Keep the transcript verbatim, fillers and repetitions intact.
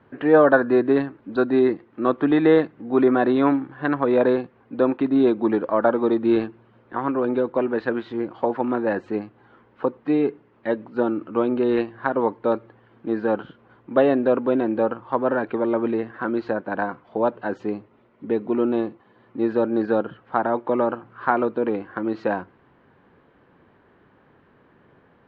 Secretary order দিয়ে দে যদি নতুলিলে গুলি মারিয়ম হেন হইয়ারে দমকি দিয়ে গুলির অর্ডার করে দিয়ে এখন রোহিঙ্গা অকল বেশা বেশি খৌফর মাঝে আছে। প্রতি একজন রোহিঙ্গায়ে হার বক্তত নিজর বাইন্দর বৈনেন্দর খবর রাখিবাল্লা বলে হামিশা তারা খোয়াত আছে। বেগগুলোনে নিজর নিজর ফারাউকলর হালতরে হামিশা